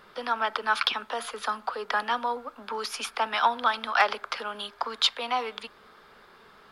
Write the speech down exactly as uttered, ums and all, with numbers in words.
د نامه ناف کمپس زانکوی دانمو بو سیستم آنلاین و الکترونیک کوچ بینوید